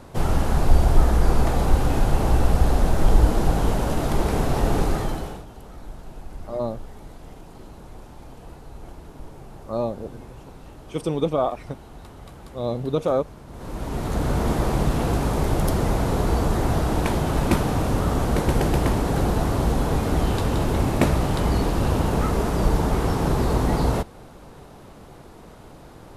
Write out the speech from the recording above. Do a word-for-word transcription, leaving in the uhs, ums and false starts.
اه اه شفت المدافع. اه المدافع.